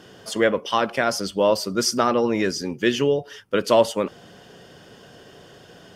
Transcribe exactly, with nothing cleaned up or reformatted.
So we have a podcast as well. So this not only is in visual, but it's also an